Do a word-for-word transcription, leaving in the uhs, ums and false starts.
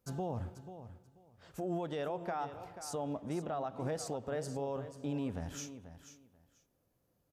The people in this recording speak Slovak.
Zbor. V úvode roka som vybral ako heslo pre zbor iný verš.